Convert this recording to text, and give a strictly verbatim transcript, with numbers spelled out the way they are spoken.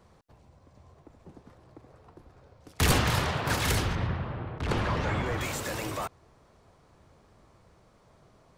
Counter U A V standing by.